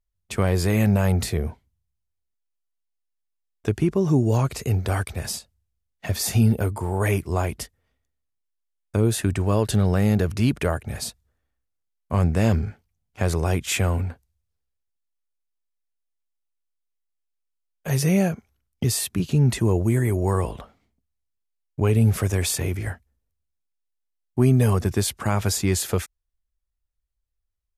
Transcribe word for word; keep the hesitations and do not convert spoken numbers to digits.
To Isaiah nine two. The people who walked in darkness have seen a great light. Those who dwelt in a land of deep darkness, on them has light shone. Isaiah is speaking to a weary world, waiting for their Savior. We know that this prophecy is fulfilled.